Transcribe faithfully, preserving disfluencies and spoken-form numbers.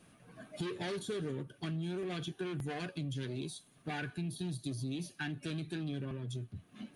He also wrote on neurological war injuries, Parkinson's disease, and clinical neurology.